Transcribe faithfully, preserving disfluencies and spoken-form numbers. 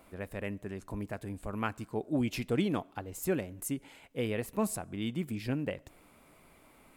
il referente del comitato informatico U I C Torino Alessio Lenzi e i responsabili di Vision Depth.